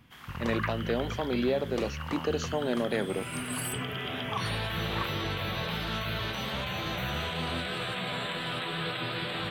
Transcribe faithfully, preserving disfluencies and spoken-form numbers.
en el panteón familiar de los Peterson en Örebro.